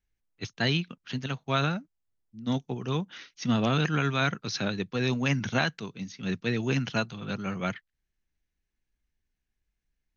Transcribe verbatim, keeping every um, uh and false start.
Está ahí frente a la jugada, no cobró, encima va a verlo al V A R, o sea, después de un buen rato, encima, después de buen rato va a verlo al V A R.